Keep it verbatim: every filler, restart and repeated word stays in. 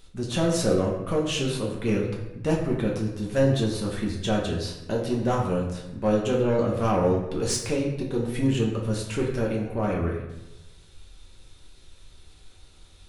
The Chancellor, conscious of guilt, deprecated the vengeance of his judges, and endeavoured, by a general avowal, to escape the confusion of a stricter inquiry.